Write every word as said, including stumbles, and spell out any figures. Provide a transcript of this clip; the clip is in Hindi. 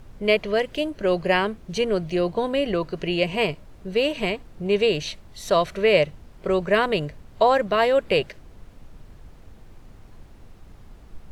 नेटवर्किंग प्रोग्राम जिन उद्योगों में लोकप्रिय हैं, वे हैं निवेश, सॉफ्टवेयर, प्रोग्रामिंग और बायोटेक।